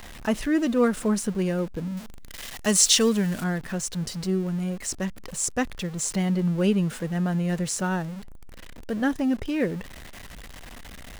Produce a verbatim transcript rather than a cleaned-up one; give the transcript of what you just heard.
I threw the door forcibly open, as children are accustomed to do when they expect a spectre to stand in waiting for them on the other side, but nothing appeared.